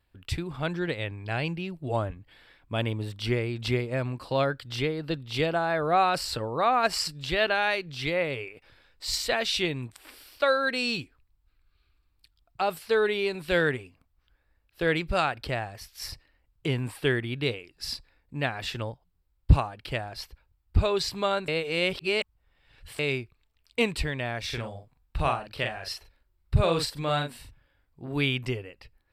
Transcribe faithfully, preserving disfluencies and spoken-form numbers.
two hundred ninety-one. My name is J J M Clark, J the Jedi Ross, Ross Jedi J. Session thirty of thirty and thirty. thirty podcasts in thirty days. National Podcast Post Month. A International Podcast Post Month. We did it.